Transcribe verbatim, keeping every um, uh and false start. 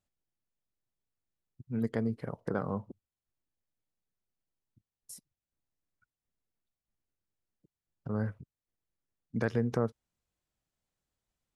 ميكانيكا او كده اه. تمام. ده اللي انت